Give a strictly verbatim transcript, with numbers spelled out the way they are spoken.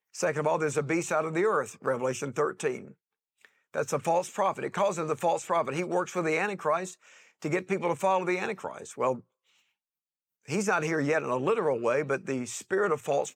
Second of all, there's a beast out of the earth, Revelation thirteen. That's a false prophet. It calls him the false prophet. He works for the Antichrist to get people to follow the Antichrist. Well, he's not here yet in a literal way, but the spirit of false